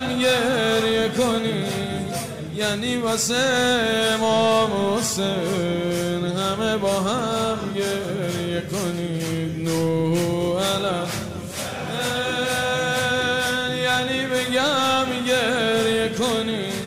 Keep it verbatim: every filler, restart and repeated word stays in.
گریه کنی یعنی واسه امام حسین همه با هم گریه کنید نوح علیه یعنی بگم گریه کنی